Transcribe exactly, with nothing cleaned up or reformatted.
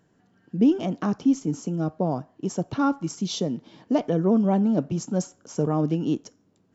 being an artist in Singapore is a tough decision let alone running a business surrounding it